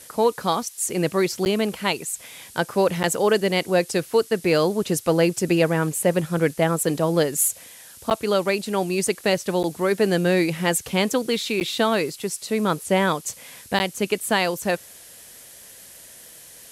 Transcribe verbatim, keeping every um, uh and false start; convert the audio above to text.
court costs in the Bruce Lehrmann case. A court has ordered the network to foot the bill, which is believed to be around seven hundred thousand dollars. Popular regional music festival Groove in the Moo has cancelled this year's shows just two months out. Bad ticket sales have